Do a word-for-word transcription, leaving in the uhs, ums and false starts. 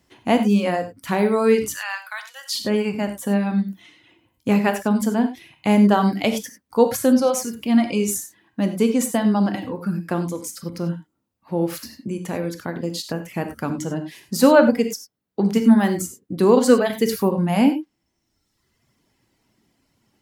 Hè, die uh, thyroid uh, cartilage dat je gaat, um, ja, gaat kantelen. En dan echt kopstem zoals we het kennen is met dikke stembanden en ook een gekanteld strottenhoofd. Die thyroid cartilage dat gaat kantelen. Zo heb ik het op dit moment door. Zo werkt het voor mij.